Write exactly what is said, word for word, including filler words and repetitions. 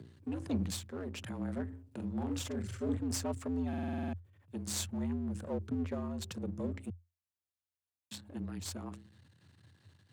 Nothing discouraged, however, the monster threw himself from the air and swam with open jaws to the boat and myself.